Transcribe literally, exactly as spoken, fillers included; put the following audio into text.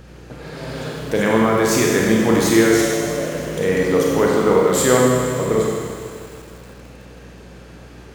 Tenemos más de siete mil policías en los puestos de votación, otros